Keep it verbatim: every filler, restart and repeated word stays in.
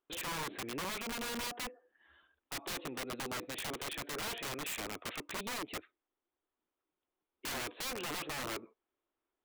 що ми самі не можемо наймати, а потім вони думають, на що витрачати гроші, а на що? На пошук клієнтів. І оце вже можна